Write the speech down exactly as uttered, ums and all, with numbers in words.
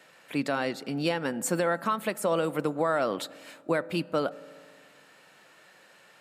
died in Yemen. So there are conflicts all over the world where people